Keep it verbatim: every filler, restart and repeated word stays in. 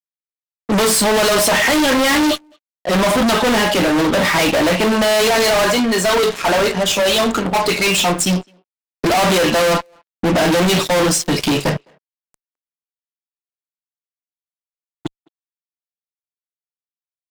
بص، هو لو صحيا يعني المفروض ناكلها كده من غير حاجة، لكن يعني لو عايزين نزود حلاوتها شوية ممكن نحط كريم شانتيه الأبيض دوت، يبقى جميل خالص في الكيكة.